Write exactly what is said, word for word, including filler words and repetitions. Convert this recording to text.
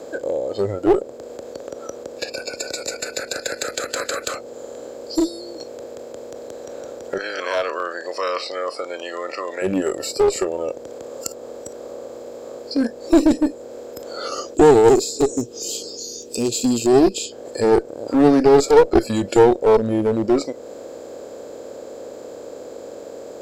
uh, so we're gonna do it. Have you even had it where if you go fast enough and then you go into a menu, it was still showing up? Well, thanks to use Rage, and it really does help if you don't automate any business.